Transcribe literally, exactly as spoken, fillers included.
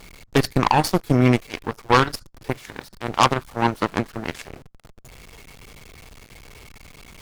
It can also communicate with words, pictures, and other forms of information.